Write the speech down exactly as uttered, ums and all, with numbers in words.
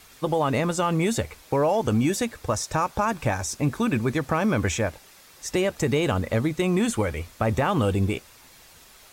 Available on Amazon Music for all the music plus top podcasts included with your Prime membership. Stay up to date on everything newsworthy by downloading the